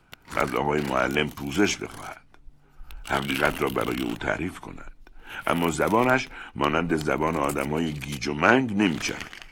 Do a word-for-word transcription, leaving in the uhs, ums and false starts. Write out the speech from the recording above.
از آقای معلم پوزش بخواهد، حقیقت را برای او تعریف کند، اما زبانش مانند زبان آدمای گیج و منگ نمی‌چرخد.